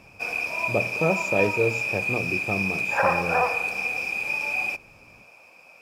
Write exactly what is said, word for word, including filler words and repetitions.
but class sizes have not become much smaller.